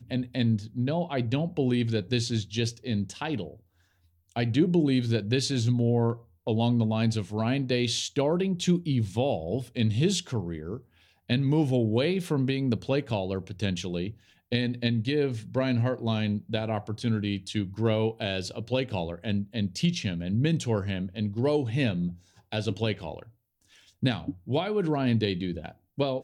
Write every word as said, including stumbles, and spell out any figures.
And, and no, I don't believe that this is just in title. I do believe that this is more along the lines of Ryan Day starting to evolve in his career and move away from being the play caller potentially and, and give Brian Hartline that opportunity to grow as a play caller and, and teach him and mentor him and grow him as a play caller. Now, why would Ryan Day do that? Well,